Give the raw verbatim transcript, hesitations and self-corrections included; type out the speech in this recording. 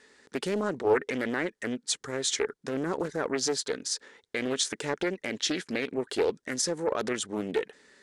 They came on board in the night and surprised her, though not without resistance, in which the captain and chief mate were killed and several others wounded.